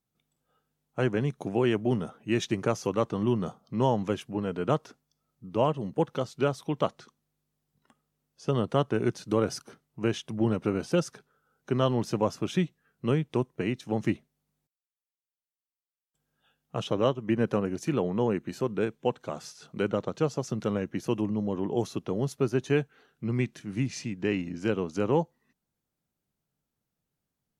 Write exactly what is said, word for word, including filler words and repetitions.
Ai venit cu voie bună, ești în casă odată în lună, nu am vești bune de dat, doar un podcast de ascultat. Sănătate îți doresc, vești bune prevestesc, când anul se va sfârși, noi tot pe aici vom fi. Așadar, bine te-am regăsit la un nou episod de podcast. De data aceasta suntem la episodul numărul o sută unsprezece, numit V C Day zero zero.